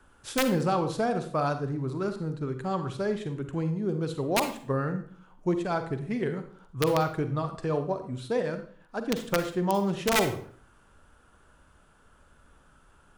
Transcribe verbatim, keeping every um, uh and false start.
Soon as I was satisfied that he was listening to the conversation between you and Mister Washburn, which I could hear, though I could not tell what you said, I just touched him on the shoulder.